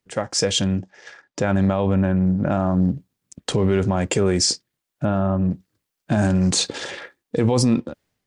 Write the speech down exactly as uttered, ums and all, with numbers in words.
track session down in Melbourne and um, tore a bit of my Achilles. Um, and it wasn't